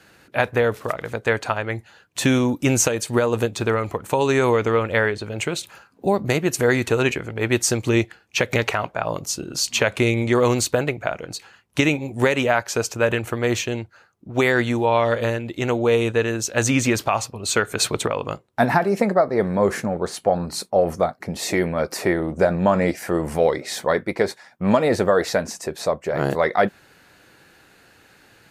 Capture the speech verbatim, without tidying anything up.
at their prerogative, at their timing, to insights relevant to their own portfolio or their own areas of interest. Or maybe it's very utility driven. Maybe it's simply checking account balances, checking your own spending patterns, getting ready access to that information where you are and in a way that is as easy as possible to surface what's relevant. And how do you think about the emotional response of that consumer to their money through voice, right? Because money is a very sensitive subject. Right. Like I